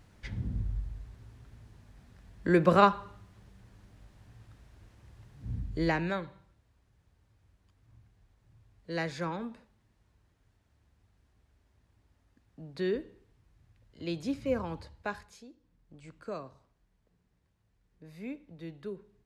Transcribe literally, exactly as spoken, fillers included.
Le bras. La main. La jambe. deux. Les différentes parties du corps, vues de dos.